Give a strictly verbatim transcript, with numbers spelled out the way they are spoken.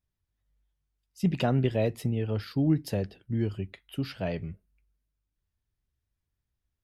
Sie begann bereits in ihrer Schulzeit Lyrik zu schreiben.